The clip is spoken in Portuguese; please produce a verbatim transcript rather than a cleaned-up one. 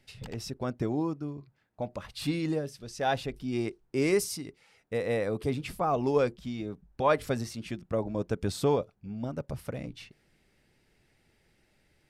esse conteúdo, compartilha. Se você acha que esse, é, é, o que a gente falou aqui pode fazer sentido para alguma outra pessoa, manda para frente.